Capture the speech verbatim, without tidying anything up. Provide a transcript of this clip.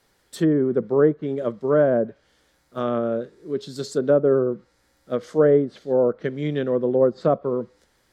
two, the breaking of bread, uh, which is just another uh, phrase for communion or the Lord's Supper.